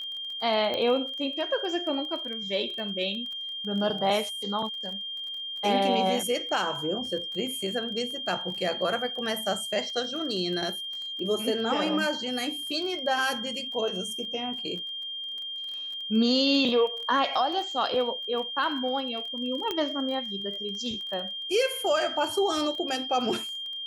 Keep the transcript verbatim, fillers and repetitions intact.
É, eu tem tanta coisa que eu nunca provei também do Nordeste, nossa. Tem que me É, visitar, viu? Você precisa me visitar, porque agora vai começar as festas juninas e você não então, imagina a infinidade de coisas que tem aqui. milho. Ai, olha só, eu, eu pamonha, eu comi uma vez na minha vida, acredita? E foi, eu passo o ano comendo pamonha.